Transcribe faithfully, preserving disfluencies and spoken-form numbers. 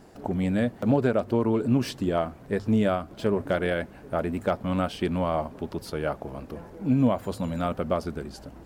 cu mine. Moderatorul nu știa etnia celor care a ridicat mâna și nu a putut să ia cuvântul. Nu a fost nominal pe bază de listă.